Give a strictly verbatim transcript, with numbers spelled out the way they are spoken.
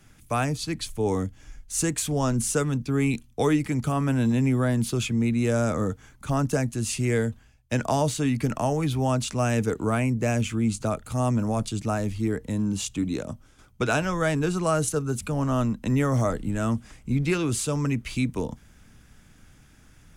five six four, six one seven three, or you can comment on any Ryan social media or contact us here. And also, you can always watch live at ryan dash reese dot com and watch us live here in the studio. But I know, Ryan, there's a lot of stuff that's going on in your heart, you know? You deal with so many people.